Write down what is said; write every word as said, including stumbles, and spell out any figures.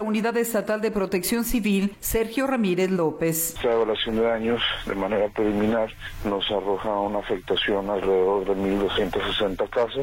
Unidad Estatal de Protección Civil, Sergio Ramírez López. La evaluación de daños de manera preliminar nos arroja una afectación alrededor de mil doscientas sesenta casas.